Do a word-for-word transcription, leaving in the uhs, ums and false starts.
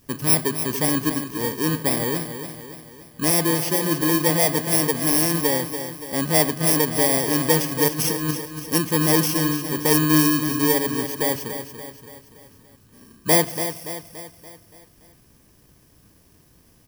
The topics of scientific uh, inquiry. Madison is believed to have a kind of mind uh, and have a kind of uh, investigation, information that they need to be able to discuss it. That's, that's, that's, that's, that's.